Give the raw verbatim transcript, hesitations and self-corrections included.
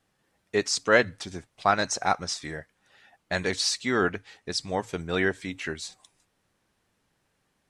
It spread through the planet's atmosphere, and obscured its more familiar features.